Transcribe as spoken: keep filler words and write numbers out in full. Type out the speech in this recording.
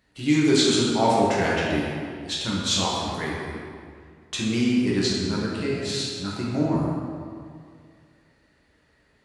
To you this is an awful tragedy, his tone softened greatly. To me it is another case, nothing more.